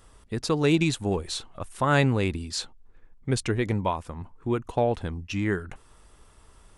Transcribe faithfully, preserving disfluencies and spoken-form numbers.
It's a lady's voice, a fine lady's." Mister Higginbotham, who had called him, jeered.